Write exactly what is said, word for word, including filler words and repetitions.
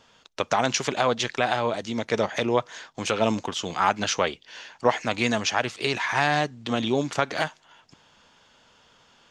طب تعالى نشوف القهوه دي، شكلها قهوه قديمه كده وحلوه ومشغله ام كلثوم. قعدنا شويه، رحنا جينا مش عارف ايه، لحد ما اليوم فجاه